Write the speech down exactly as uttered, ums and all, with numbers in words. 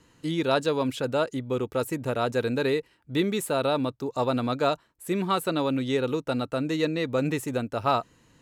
ಈ ರಾಜವಂಶದ ಇಬ್ಬರು ಪ್ರಸಿದ್ಧ ರಾಜರೆಂದರೆ ಬಿಂಬಿಸಾರ ಮತ್ತು ಅವನ ಮಗ, ಸಿಂಹಾಸನವನ್ನು ಏರಲು ತನ್ನ ತಂದೆಯನ್ನೇ ಬಂಧಿಸಿದಂತಹ